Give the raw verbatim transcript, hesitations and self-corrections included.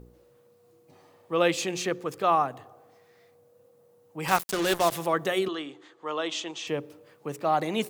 relationship with God. We have to live off of our daily relationship with God. Any,